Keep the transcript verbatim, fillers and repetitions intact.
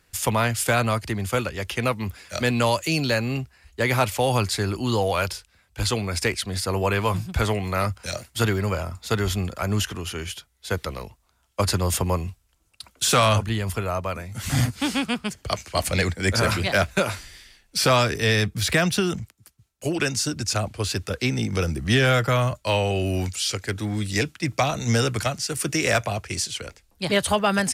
for mig, fair nok, det er mine forældre, jeg kender dem. Ja. Men når en eller anden, jeg ikke har et forhold til, udover at personen er statsminister, eller whatever mm-hmm. personen er, ja. Så er det jo endnu værre. Så er det jo sådan, ej, nu skal du søst, sæt dig ned og tage noget for munden. Så... Og blive hjemme fra dit arbejde af. bare, bare for at nævne et eksempel. Ja. Ja. Så øh, skærmtid, brug den tid, det tager på at sætte dig ind i, hvordan det virker, og så kan du hjælpe dit barn med at begrænse, for det er bare pissesvært. Ja. Jeg tror bare, man